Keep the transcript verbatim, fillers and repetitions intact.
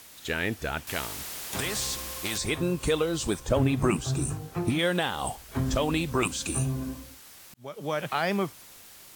giant dot com. This is Hidden Killers with Tony Bruschi. Here now, Tony Bruschi. What, what I'm a